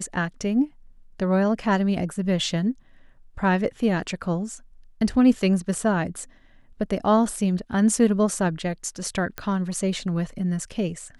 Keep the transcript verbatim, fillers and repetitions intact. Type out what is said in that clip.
acting, the Royal Academy exhibition, private theatricals, and twenty things besides, but they all seemed unsuitable subjects to start conversation with in this case.